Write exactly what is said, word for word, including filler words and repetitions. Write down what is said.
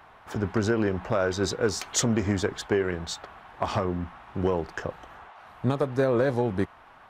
for the Brazilian players as, as somebody who's experienced a home World Cup? Not at their level,